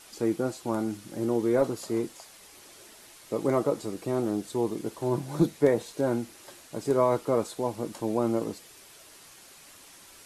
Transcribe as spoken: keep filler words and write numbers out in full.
see this one and all the other sets, but when I got to the counter and saw that the coin was bashed in, I said, oh, I've got to swap it for one that was